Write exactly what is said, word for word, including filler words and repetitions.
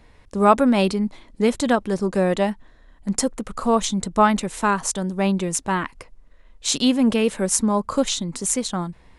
The robber maiden lifted up little Gerda and took the precaution to bind her fast on the reindeer's back. She even gave her a small cushion to sit on.